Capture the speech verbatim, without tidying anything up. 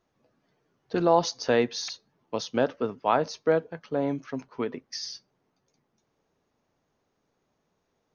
"The Lost Tapes" was met with widespread acclaim from critics.